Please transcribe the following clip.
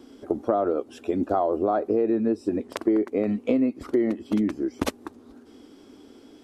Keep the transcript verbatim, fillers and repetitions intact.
products can cause lightheadedness in, in inexperienced users.